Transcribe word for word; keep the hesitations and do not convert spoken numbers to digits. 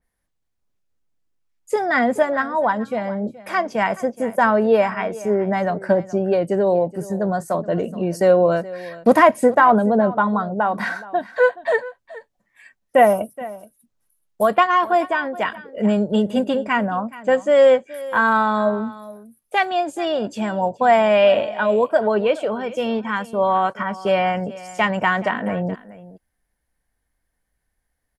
是男生，然后完全看起来是制造业还是那种科技业，就是我不是这么熟的领域，所以我不太知道能不能帮忙到他。对对，我大概会这样讲，你你听听看哦，就是呃，在面试以前，我会呃，我可我也许会建议他说，他先像你刚刚讲的，